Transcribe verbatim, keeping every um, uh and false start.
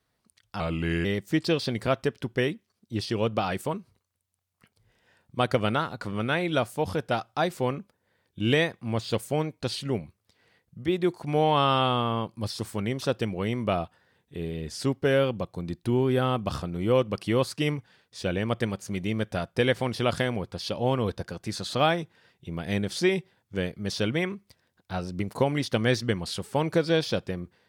על פיצ'ר שנקרא Tap to Pay ישירות באייפון. מה הכוונה? הכוונה היא להפוך את האייפון למשפון תשלום. בדיוק כמו המשפונים שאתם רואים בסופר, בקונדיטוריה, בחנויות, בקיוסקים, שעליהם אתם מצמידים את הטלפון שלכם, או את השעון, או את הכרטיס אשראי, עם ה-אן אף סי, ומשלמים. אז במקום להשתמש במשפון כזה, שאתם